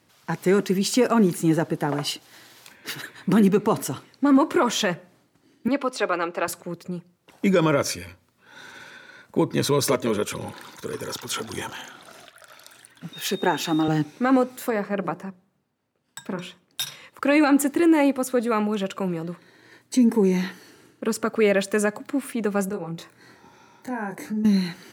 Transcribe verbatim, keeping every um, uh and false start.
A ty oczywiście o nic nie zapytałeś. Bo niby po co? Mamo, proszę. Nie potrzeba nam teraz kłótni. Iga ma rację. Kłótnie są ostatnią rzeczą, której teraz potrzebujemy. Przepraszam, ale... Mamo, twoja herbata. Proszę. Wkroiłam cytrynę i posłodziłam łyżeczką miodu. Dziękuję. Rozpakuję resztę zakupów i do was dołączę. Tak, my...